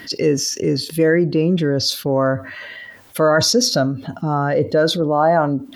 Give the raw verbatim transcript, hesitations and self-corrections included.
is is very dangerous for for our system. Uh, it does rely on